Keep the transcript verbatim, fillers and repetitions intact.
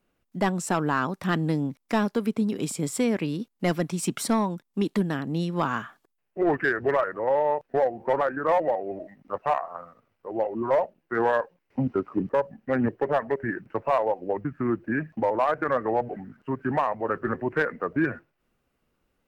ดังสาวลาวท่านหนึ่งกล่าวต่อวิทยุเอเชียเสรีในวันที่สิบสองมิถุนายนนี้ว่าโอเคบ่ได้เนาะเว้าก็ได้อยู่แล้วเว้าสภาก็เว้าอยู่แล้วแต่ว่ามันจะขึ้นกับนายกประธานประเทศสภาว่าก็เว้าซื่อๆติเว้าหลายจังนั้นก็ว่าสุจิมาบ่ได้เป็นผู้แทนแต่ติ